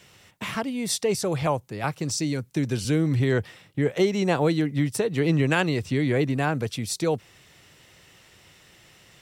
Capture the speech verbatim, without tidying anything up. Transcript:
How do you stay so healthy? I can see you through the Zoom here. You're eighty-nine. Well, you you said you're in your ninetieth year. You're eighty-nine, but you still